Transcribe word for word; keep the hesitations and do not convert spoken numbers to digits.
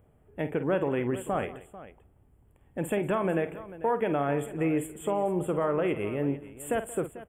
and could readily recite. And Saint Dominic organized these Psalms of Our Lady in sets of